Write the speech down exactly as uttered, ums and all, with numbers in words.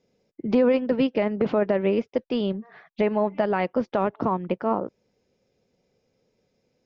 During the weekend before the race, the team removed the Lycos dot com decal.